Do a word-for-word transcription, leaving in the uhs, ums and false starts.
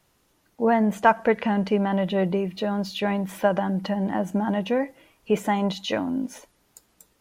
When Stockport County manager Dave Jones joined Southampton as manager, he signed Jones.